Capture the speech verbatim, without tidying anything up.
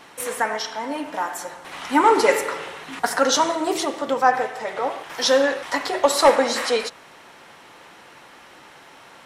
za mieszkanie i pracę. Ja mam dziecko. Oskarżony nie wziął pod uwagę tego, że takie osoby z dziećmi